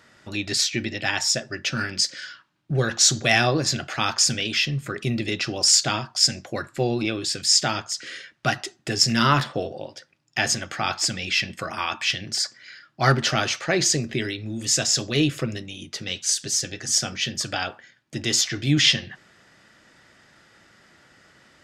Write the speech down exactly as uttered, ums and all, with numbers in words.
Distributed asset returns works well as an approximation for individual stocks and portfolios of stocks, but does not hold as an approximation for options. Arbitrage pricing theory moves us away from the need to make specific assumptions about the distribution